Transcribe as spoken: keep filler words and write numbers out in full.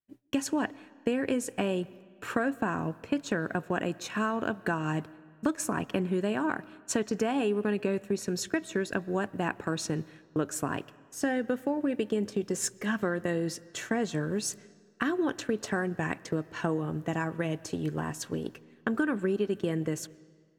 guess what? There is a profile picture of what a child of God looks like and who they are. So today we're going to go through some scriptures of what that person looks like. So before we begin to discover those treasures, I want to return back to a poem that I read to you last week. I'm going to read it again this week.